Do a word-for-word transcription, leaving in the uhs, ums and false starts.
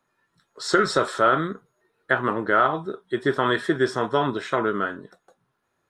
Seule sa femme, Ermengarde, était en effet descendante de Charlemagne.